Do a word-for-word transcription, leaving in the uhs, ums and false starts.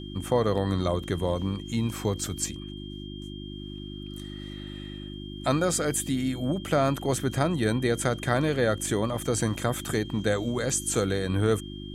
Forderungen laut geworden, ihn vorzuziehen. Anders als die E U plant Großbritannien derzeit keine Reaktion auf das Inkrafttreten der U S-Zölle in Höhe